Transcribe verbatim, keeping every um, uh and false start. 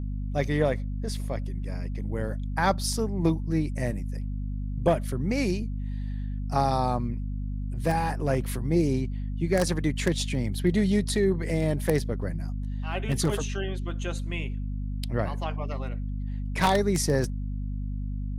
Like, you're like, this fucking guy can wear absolutely anything. But for me, um, that, like, for me, you guys ever do Twitch streams? We do YouTube and Facebook right now. I do and Twitch so for, streams, but just me. Right. I'll talk about that later. Kylie says,